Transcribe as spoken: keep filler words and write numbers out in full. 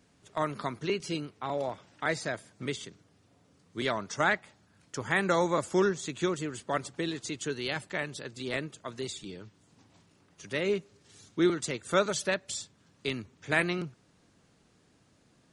On completing our I S A F mission, we are on track to hand over full security responsibility to the Afghans at the end of this year. Today, we will take further steps in planning